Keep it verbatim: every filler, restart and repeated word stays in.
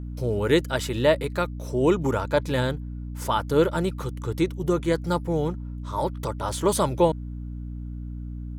होंवरेंत आशिल्ल्या एका खोल बुराकांतल्यान फातर आनी खतखतीत उदक येतना पळोवन हांव तटासलों सामकों.